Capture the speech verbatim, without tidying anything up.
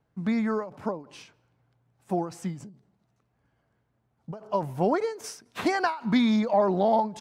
be your approach for a season. But avoidance cannot be our long-term